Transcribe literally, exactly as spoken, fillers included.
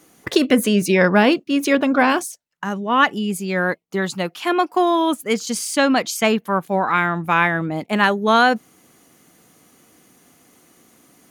Keep is easier, right? Easier than grass? A lot easier. There's no chemicals. It's just so much safer for our environment. And I love